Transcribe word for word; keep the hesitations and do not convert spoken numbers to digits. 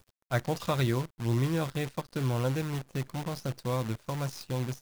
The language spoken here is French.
A contrario, vous minorez fortement l'indemnité compensatoire de formation